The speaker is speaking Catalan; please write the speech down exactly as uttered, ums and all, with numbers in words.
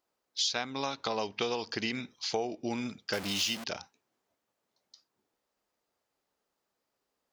Sembla que l'autor del crim fou un kharigita.